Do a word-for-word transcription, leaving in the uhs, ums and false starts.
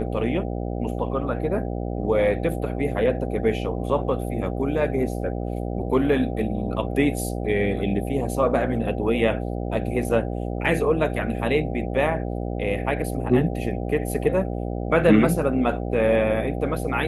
طريه مستقله كده، وتفتح بيه حياتك يا باشا، وتظبط فيها كل اجهزتك وكل الابديتس اللي فيها، سواء بقى من ادويه، اجهزه. عايز اقول لك يعني حاليا بيتباع آه، حاجه اسمها مم. انتيجين كيتس كده، بدل مم. مثلا ما ت- انت مثلا عايز